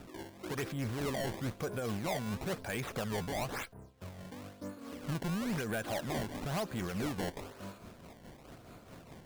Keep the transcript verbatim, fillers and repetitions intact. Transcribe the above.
But if you've realised you've put the wrong toothpaste on your brush, you can use a red hot malt to help you remove it.